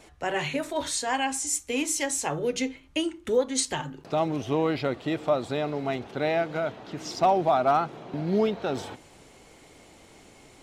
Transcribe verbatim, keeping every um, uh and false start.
para reforçar a assistência à saúde em todo o estado. Estamos hoje aqui fazendo uma entrega que salvará muitas vidas.